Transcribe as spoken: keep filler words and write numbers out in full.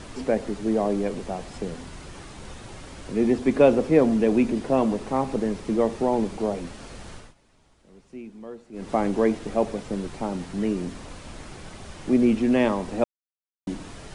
As we are yet without sin. And it is because of him that we can come with confidence to your throne of grace and receive mercy and find grace to help us in the time of need. We need you now to help